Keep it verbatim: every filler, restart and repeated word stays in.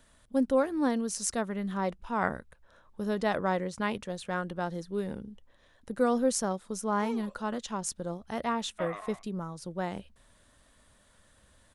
When Thornton Lyne was discovered in Hyde Park, with Odette Rider's nightdress round about his wound, the girl herself was lying in a cottage hospital at Ashford, fifty miles away.